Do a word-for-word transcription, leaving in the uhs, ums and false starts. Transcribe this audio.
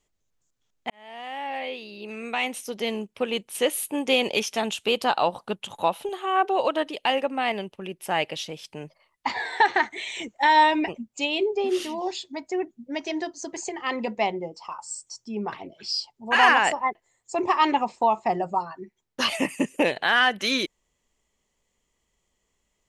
Äh, meinst du den Polizisten, den ich dann später auch getroffen habe, oder die allgemeinen Polizeigeschichten? Ähm, den, den du, sch- mit, du, mit dem du so ein bisschen angebändelt hast, die meine ich. Wo da noch Ah, so ein, so ein paar andere Vorfälle waren. ah, die.